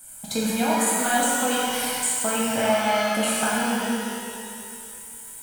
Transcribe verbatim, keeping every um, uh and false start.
Czyli w nią mają swoich, swoich e, też fanów.